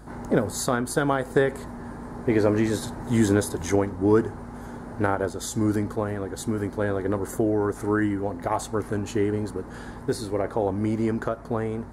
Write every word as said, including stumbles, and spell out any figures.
you know, semi-thick, because I'm just using this to joint wood, not as a smoothing plane, like a smoothing plane, like a number four or three. You want Gossamer thin shavings, but this is what I call a medium cut plane.